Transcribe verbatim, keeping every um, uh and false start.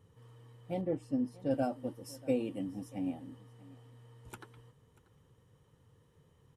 Henderson stood up with a spade in his hand.